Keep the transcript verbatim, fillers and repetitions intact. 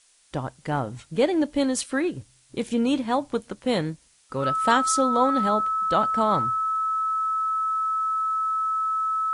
dot gov. Getting the pin is free. If you need help with the pin, go to FAFSA loan help dot com.